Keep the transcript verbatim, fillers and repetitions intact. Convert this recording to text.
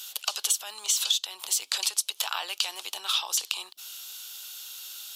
Aber das war ein Missverständnis. Ihr könnt jetzt bitte alle gerne wieder nach Hause gehen.